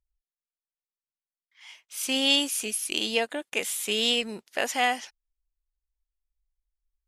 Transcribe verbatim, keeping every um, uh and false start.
Sí, sí, sí, yo creo que sí, mm, o sea